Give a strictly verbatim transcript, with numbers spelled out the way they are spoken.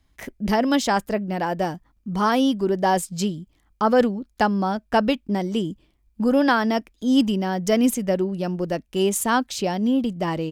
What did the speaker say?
ಧರ್ಮಶಾಸ್ತ್ರಜ್ಞರಾದ Bhai Gurudas G ಅವರು ತಮ್ಮ ಕಬಿಟ್‌ನಲ್ಲಿ ಗುರುನಾನಕ್ ಈ ದಿನ ಜನಿಸಿದರು ಎಂಬುದಕ್ಕೆ ಸಾಕ್ಷ್ಯ ನೀಡಿದ್ದಾರೆ.